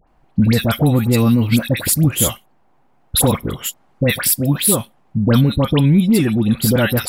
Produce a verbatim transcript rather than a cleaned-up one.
Для такого дела нужно экспульсо. Скорпиус, экспульсо? Да мы потом неделю будем собирать